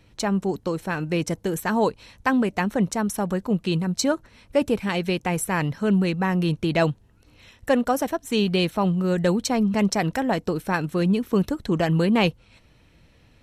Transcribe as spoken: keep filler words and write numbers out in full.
trăm vụ tội phạm về trật tự xã hội, tăng mười tám phần trăm so với cùng kỳ năm trước, gây thiệt hại về tài sản hơn mười ba nghìn tỷ đồng. Cần có giải pháp gì để phòng ngừa, đấu tranh, ngăn chặn các loại tội phạm với những phương thức thủ đoạn mới này?